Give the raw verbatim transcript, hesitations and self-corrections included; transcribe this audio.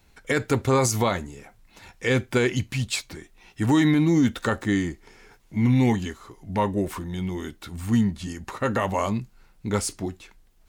Это прозвание, это эпичеты. Его именуют, как и многих богов именуют в Индии, Бхагаван, Господь.